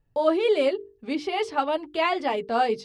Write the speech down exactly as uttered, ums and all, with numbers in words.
ओहि लेल विशेष हवन कयल जाइत अछि।